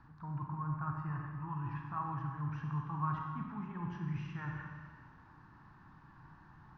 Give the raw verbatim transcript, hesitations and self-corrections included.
tą dokumentację włożyć w całość, żeby ją przygotować i później oczywiście